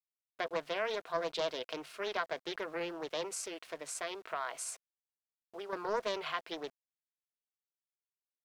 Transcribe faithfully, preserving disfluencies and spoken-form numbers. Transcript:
but were very apologetic and freed up a bigger room with en suite for the same price. We were more than happy with